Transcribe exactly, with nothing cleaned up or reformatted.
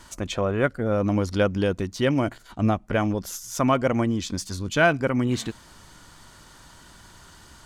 человек, на мой взгляд, для этой темы. Она прям вот сама гармоничность излучает гармоничность.